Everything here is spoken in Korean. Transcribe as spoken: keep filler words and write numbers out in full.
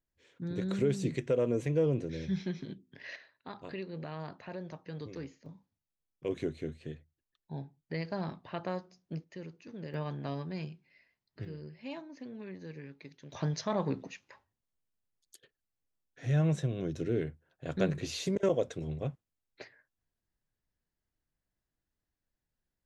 근데 그럴 수 음. 있겠다라는 생각은 드네. 아, 아, 그리고 나 다른 답변도 또 음. 있어. 오케이, 오케이, 오케이. 어, 내가 바다 밑으로 쭉 내려간 다음에 음. 그 해양 생물들을 이렇게 좀 관찰하고 있고 싶어. 해양 생물들을 약간 그 응. 심해어 같은 건가?